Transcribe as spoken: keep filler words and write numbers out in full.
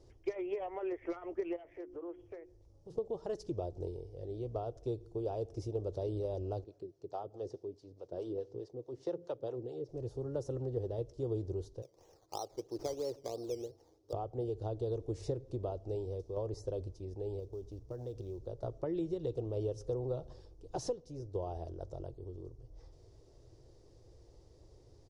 क्या ये अमल इस्लाम के लिहाज से दुरुस्त है? उसमें कोई हर्ज की बात नहीं है। यानी ये बात कि कोई आयत किसी ने बताई है, अल्लाह की किताब में से कोई चीज़ बताई है, तो इसमें कोई शिरक का पहलू नहीं है। इसमें रसूलुल्लाह सल्लल्लाहु अलैहि वसल्लम ने जो हिदायत की है वही दुरुस्त है। आपसे पूछा गया इस मामले में तो आपने ये कहा कि अगर कोई शिरक की बात नहीं है, कोई और इस तरह की चीज़ नहीं है, कोई चीज़ पढ़ने के लिए होगा तो आप पढ़ लीजिए, लेकिन मैं ये अर्ज़ करूँगा कि असल चीज़ दुआ है अल्लाह ताला के हुजूर में।